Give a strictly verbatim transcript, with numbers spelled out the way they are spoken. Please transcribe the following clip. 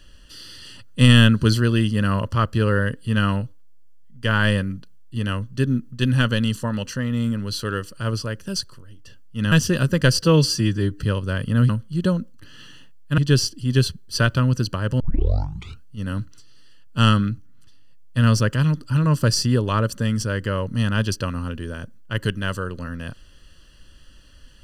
and was really, you know, a popular, you know, guy, and, you know, didn't didn't have any formal training, and was sort of, I was like, that's great. You know, I see, I think I still see the appeal of that. You know, you don't, and he just he just sat down with his Bible, you know, um, and I was like, I don't I don't know if I see a lot of things. I go, man, I just don't know how to do that. I could never learn it.